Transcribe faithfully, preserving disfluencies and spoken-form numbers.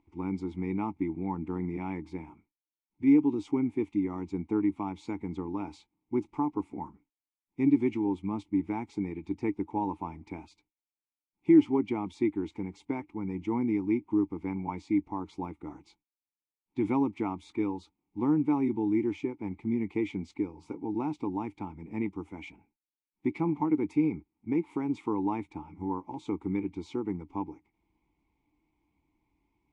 lenses may not be worn during the eye exam. Be able to swim fifty yards in thirty-five seconds or less, with proper form. Individuals must be vaccinated to take the qualifying test. Here's what job seekers can expect when they join the elite group of N Y C Parks lifeguards. Develop job skills, learn valuable leadership and communication skills that will last a lifetime in any profession. Become part of a team, make friends for a lifetime who are also committed to serving the public.